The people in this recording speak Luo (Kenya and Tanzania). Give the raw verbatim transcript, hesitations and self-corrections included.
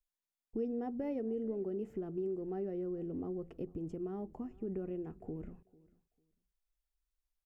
Winy mabeyo miluongo ni flamingo maywayo welo mawuok e pinje maoko yudore Nakuru.